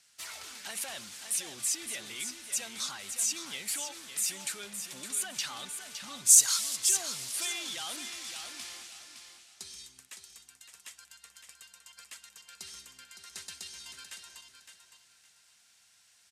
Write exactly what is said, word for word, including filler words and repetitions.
F M 九七点零，江海青年说，青春不散场，梦想正飞扬。